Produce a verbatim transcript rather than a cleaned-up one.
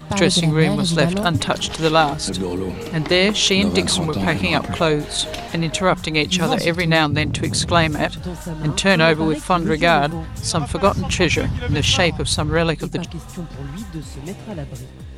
dressing room was left untouched to the last, and there she and Dixon were packing up clothes and interrupting each other every now and then to exclaim at, and turn over with fond regard, some forgotten treasure in the shape of some relic of the